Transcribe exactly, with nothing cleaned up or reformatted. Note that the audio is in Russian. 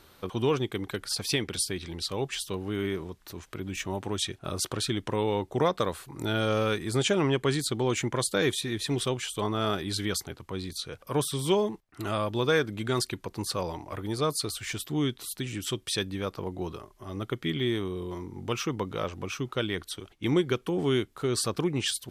художниками, как со всеми представителями сообщества. Вы вот в предыдущем вопросе спросили про кураторов. Изначально у меня позиция была очень простая, и всему сообществу она известна, эта позиция. Россельзо обладает гигантским потенциалом. Организация существует с тысяча девятьсот пятьдесят девятого года. Накопили большой багаж, большую коллекцию. И мы готовы к сотрудничеству